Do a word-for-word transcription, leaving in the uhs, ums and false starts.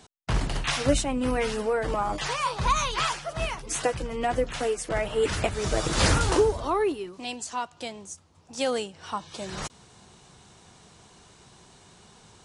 I wish I knew where you were, Mom. Hey, hey! Hey, come here! I'm stuck in another place where I hate everybody. Who are you? Name's Hopkins. Gilly Hopkins.